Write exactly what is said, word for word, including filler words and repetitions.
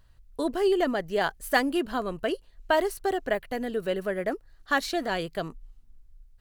ఉభయుల మధ్య సంఘీభావంపై పరస్పర ప్రకటనలు వెలువడడం హర్షదాయకం.